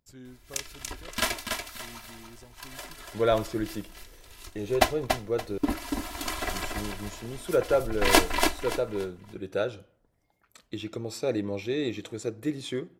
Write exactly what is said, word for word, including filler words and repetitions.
C'est pas solitaire, c'est des anxiolytiques. Voilà, anxiolytiques. Et j'avais trouvé une petite boîte. De... Je, me suis, je me suis mis sous la table, euh, sous la table de, de l'étage. Et j'ai commencé à les manger et j'ai trouvé ça délicieux.